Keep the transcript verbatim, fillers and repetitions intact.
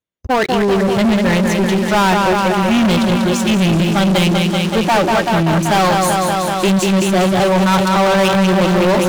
Port illegal immigrants who defraud or take advantage of receiving funding without working themselves. Indeed says I will not tolerate individuals